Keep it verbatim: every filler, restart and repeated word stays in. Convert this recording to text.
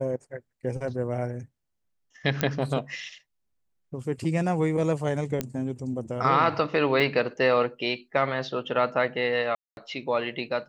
इसका कैसा व्यवहार है। तो फिर ठीक है ना, वही वाला फाइनल करते हैं जो तुम बता रहे हो। हाँ तो फिर वही करते हैं। और केक का मैं सोच रहा था कि अच्छी क्वालिटी का